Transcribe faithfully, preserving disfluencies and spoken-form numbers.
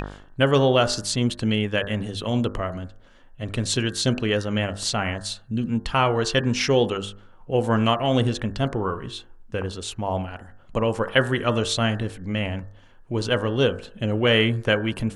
Nevertheless, it seems to me that in his own department, and considered simply as a man of science, Newton towers head and shoulders over not only his contemporaries, that is a small matter, but over every other scientific man who has ever lived, in a way that we can